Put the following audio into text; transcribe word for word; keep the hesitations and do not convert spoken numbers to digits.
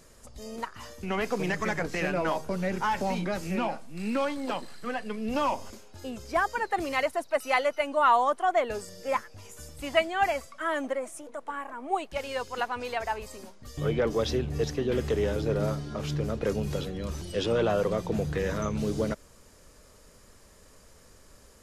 Nah. No me combina con la cartera, no. Va a poner, ah, sí, no, no y no, no, no, no. Y ya para terminar este especial le tengo a otro de los grandes. Sí, señores, Andresito Parra, muy querido por la familia Bravísimo. Oiga, alguacil, es que yo le quería hacer a, a usted una pregunta, señor. Eso de la droga como que deja muy buena...